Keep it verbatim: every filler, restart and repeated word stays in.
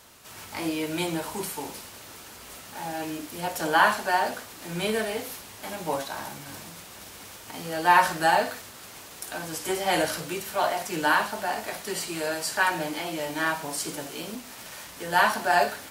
en je je minder goed voelt. Um, je hebt een lage buik, een middenrif en een borstademhaling. En je lage buik, dat is dit hele gebied, vooral echt die lage buik, echt tussen je schuimbeen en je navel zit dat in. Je lage buik